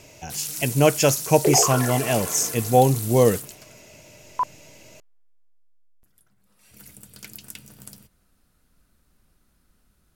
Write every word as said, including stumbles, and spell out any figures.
and not just copy someone else. It won't work.